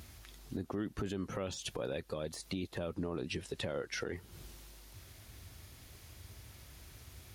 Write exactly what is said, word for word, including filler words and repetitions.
The group was impressed by their guide's detailed knowledge of the territory.